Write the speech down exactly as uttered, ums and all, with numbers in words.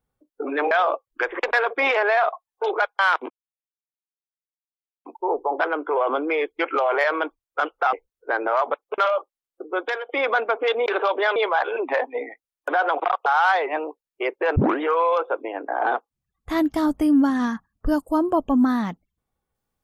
แล้วกสิแต่ละปีแล้วคู่กันน้ำคู่ป้องกันน้ำท่วมมันมีจุดหล่อแหลมมันน้ำต่ำนั่นเนาะเนาะแต่ละปีมันประเภทนี้กระทบยังมีมันแท้นี่ด้านของภาคใต้ยังเขตเตือนอยู่สักนี่นะท่านกล่าวตื้มว่าเพื่อความบ่ประมาท